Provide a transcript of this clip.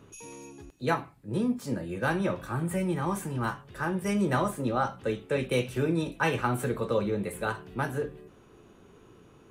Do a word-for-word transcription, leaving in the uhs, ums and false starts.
いや、認知の歪みを完全に直すには、完全に直すには、と言っといて急に相反することを言うんですが、まず、